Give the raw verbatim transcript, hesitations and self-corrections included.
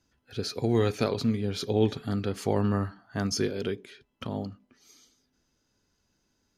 It is over a thousand years old and a former Hanseatic town.